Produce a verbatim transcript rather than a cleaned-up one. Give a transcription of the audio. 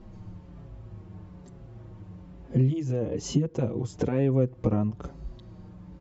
лиза сета устраивает пранк